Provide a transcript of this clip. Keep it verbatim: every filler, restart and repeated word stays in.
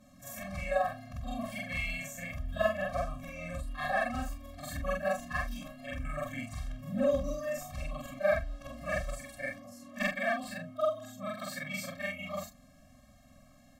Bienvenida a G P S, la plataforma de videos, alarmas, nos encuentras aquí en Cronoflix. No dudes en consultar con nuestros expertos. Te esperamos en todos nuestros servicios técnicos.